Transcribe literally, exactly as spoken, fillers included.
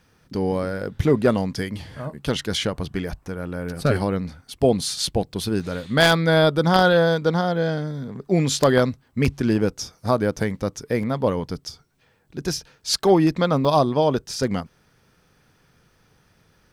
då eh, plugga någonting. Ja. Kanske ska köpas biljetter eller att vi har en sponsspot och så vidare. Men eh, den här, den här eh, onsdagen, mitt i livet, hade jag tänkt att ägna bara åt ett lite skojigt men ändå allvarligt segment.